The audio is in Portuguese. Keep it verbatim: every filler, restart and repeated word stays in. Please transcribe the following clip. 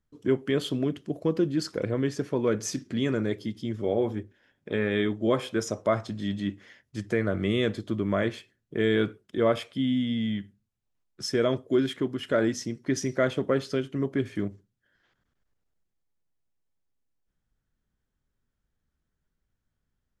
eu penso muito por conta disso, cara. Realmente você falou a disciplina, né, que, que envolve. É, eu gosto dessa parte de, de, de treinamento e tudo mais. É, eu acho que serão coisas que eu buscarei sim, porque se encaixam bastante no meu perfil.